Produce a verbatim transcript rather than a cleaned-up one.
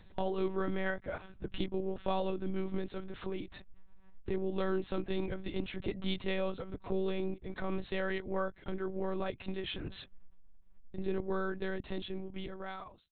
All over America, the people will follow the movements of the fleet. They will learn something of the intricate details of the coaling and commissariat work under warlike conditions. And in a word, their attention will be aroused.